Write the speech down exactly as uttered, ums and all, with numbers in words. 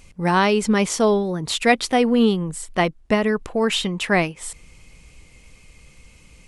Rise, my soul, and stretch thy wings, thy better portion trace.